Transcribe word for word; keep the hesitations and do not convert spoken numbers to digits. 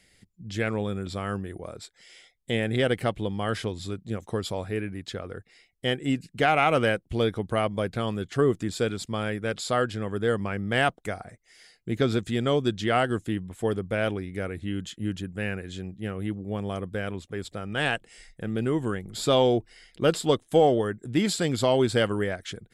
general in his army was. And he had a couple of marshals that, you know, of course, all hated each other. And he got out of that political problem by telling the truth. He said, it's my, that sergeant over there, my map guy. Because if you know the geography before the battle, you got a huge, huge advantage. And, you know, he won a lot of battles based on that and maneuvering. So let's look forward. These things always have a reaction.